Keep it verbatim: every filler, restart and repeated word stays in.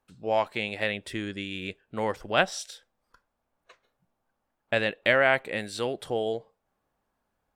walking, heading to the northwest. And then Arak and Zoltol